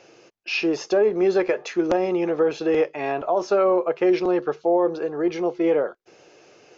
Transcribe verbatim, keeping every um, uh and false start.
She studied music at Tulane University and also occasionally performs in regional theater.